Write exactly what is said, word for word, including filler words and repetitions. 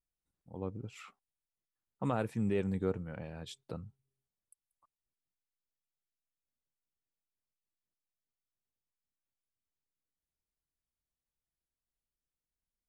Olabilir. Ama her film değerini görmüyor ya cidden.